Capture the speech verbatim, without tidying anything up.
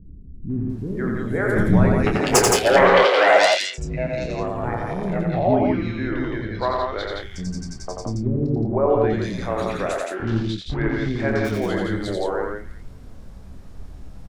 You're very likely to get a lot of that in your life, and all you do is prospect welding contractors with ten employees or more.